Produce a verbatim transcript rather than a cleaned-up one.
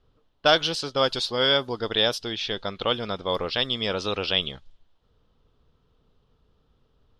Также создавать условия, благоприятствующие контролю над вооружениями и разоружению.